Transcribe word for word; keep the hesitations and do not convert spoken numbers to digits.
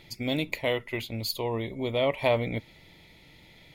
many characters in the story without having a